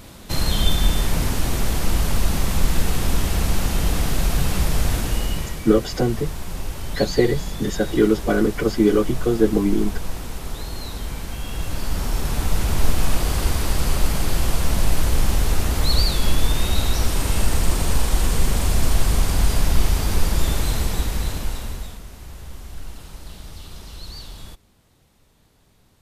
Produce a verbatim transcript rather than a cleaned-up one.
No obstante, Cáceres desafió los parámetros ideológicos del movimiento.